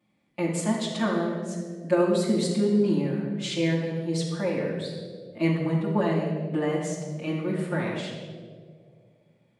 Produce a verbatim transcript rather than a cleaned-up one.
At such times those who stood near shared in his prayers, and went away blessed and refreshed.